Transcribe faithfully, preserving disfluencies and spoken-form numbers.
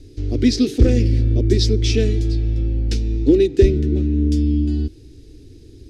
Ein bisschen frech, ein bisschen gescheit, und ich denk mir,